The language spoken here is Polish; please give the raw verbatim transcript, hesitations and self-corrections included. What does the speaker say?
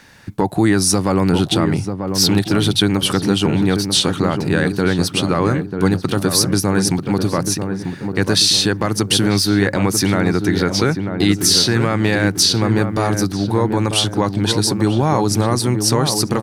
Pokój jest zawalony rzeczami. Są niektóre rzeczy na przykład leżą u mnie od trzech lat. Ja ich dalej nie sprzedałem, bo nie potrafię w sobie znaleźć motywacji. Ja też się bardzo przywiązuję emocjonalnie do tych rzeczy i trzymam je, trzymam je bardzo długo, bo na przykład myślę sobie, wow, znalazłem coś, co